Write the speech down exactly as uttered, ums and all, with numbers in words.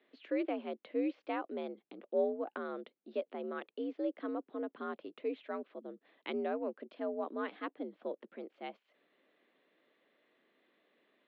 It's true they had two stout men, and all were armed, yet they might easily come upon a party too strong for them, and no one could tell what might happen, thought the princess.